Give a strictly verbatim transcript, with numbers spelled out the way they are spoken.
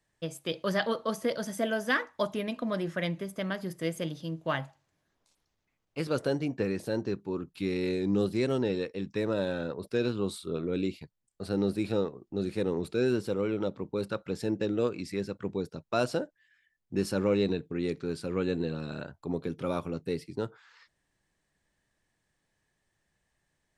Este, o sea, o, o se, o sea, ¿se los dan o tienen como diferentes temas y ustedes eligen cuál? Es bastante interesante porque nos dieron el, el tema, ustedes los, lo eligen. O sea, nos dijo, nos dijeron, ustedes desarrollen una propuesta, preséntenlo y si esa propuesta pasa, desarrollen el proyecto, desarrollen la, como que el trabajo, la tesis, ¿no?